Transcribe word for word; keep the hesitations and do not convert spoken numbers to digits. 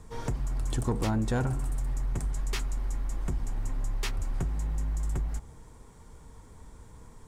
cukup lancar.